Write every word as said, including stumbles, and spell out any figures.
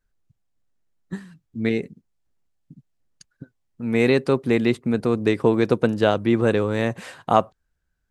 मे मेरे तो प्लेलिस्ट में तो देखोगे तो पंजाबी भरे हुए हैं आप।